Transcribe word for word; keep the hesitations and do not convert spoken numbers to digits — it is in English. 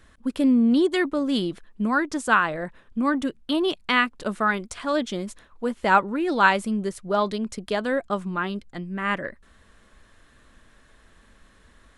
We can neither believe, nor desire, nor do any act of our intelligence without realizing this welding together of mind and matter.